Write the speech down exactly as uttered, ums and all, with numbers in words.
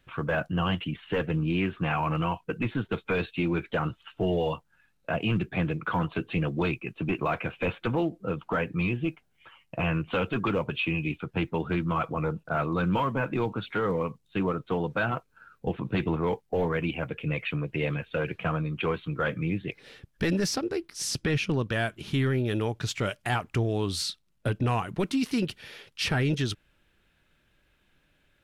for about ninety-seven years now on and off, but this is the first year we've done four uh, independent concerts in a week. It's a bit like a festival of great music, and so it's a good opportunity for people who might want to uh, learn more about the orchestra or see what it's all about, or for people who already have a connection with the M S O to come and enjoy some great music. Ben, there's something special about hearing an orchestra outdoors at night. What do you think changes